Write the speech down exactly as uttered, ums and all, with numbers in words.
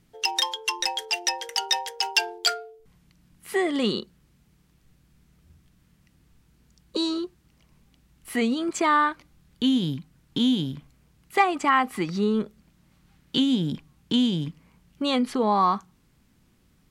字理。一，子音加 e e， 再加子音 e e， 念作